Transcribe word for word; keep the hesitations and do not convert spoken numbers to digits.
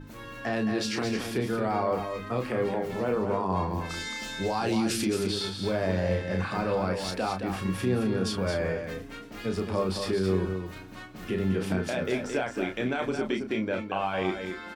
and just trying to figure out, okay, well, right or wrong, why do you feel this way, and how do I stop you from feeling this way, as opposed to getting defensive. Exactly, and that was a big thing that I